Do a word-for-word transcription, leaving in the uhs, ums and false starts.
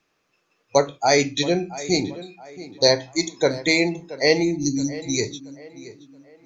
but I didn't think that it contained any living creature.